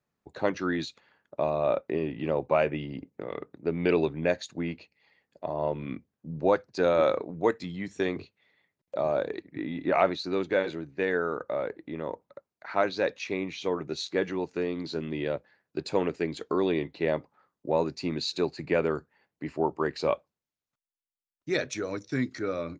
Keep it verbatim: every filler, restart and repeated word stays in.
countries, uh, eh, you know, by the uh, the middle of next week. Um, what uh, what do you think? Uh, y- obviously, those guys are there. Uh, you know, how does that change sort of the schedule of things and the uh, the tone of things early in camp while the team is still together before it breaks up? Yeah, Joe, I think uh,